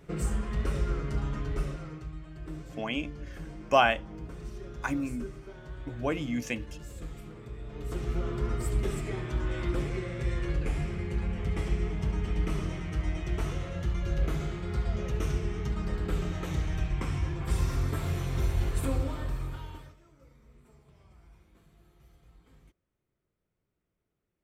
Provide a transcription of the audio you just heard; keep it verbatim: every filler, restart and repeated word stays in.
point. But I mean, what do you think?